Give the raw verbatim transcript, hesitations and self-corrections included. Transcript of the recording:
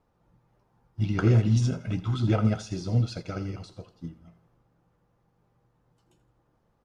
Il y réalise les douze dernières saisons de sa carrière sportive.